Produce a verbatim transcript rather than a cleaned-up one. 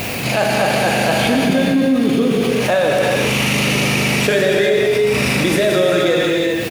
Şimdi evet. Şöyle bir bize doğru gelin.